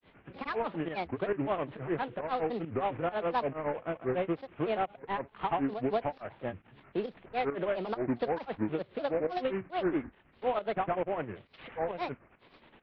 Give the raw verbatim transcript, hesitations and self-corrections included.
California grade one, one thousand dollars straight up at Hollywood Park. He's scared to him enough to the California for the California.